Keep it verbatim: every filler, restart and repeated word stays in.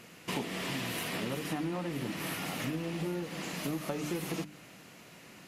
നല്ലൊരു ക്ഷമയോടെ ഇരിക്കും. നീ എന്ത് പൈസ എടുത്തിട്ട്